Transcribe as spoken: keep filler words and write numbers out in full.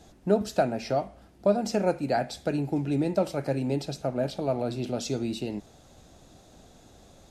No obstant això, poden ser retirats per incompliment dels requeriments establerts a la legislació vigent.